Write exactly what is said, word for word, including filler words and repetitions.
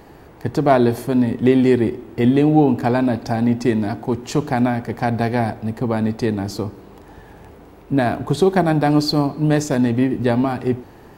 kataba lefane lelire elenwo nkalana tanite na ko chokana ka daga ne kabanite na so na kusoka na ndango so mesa ne bi jama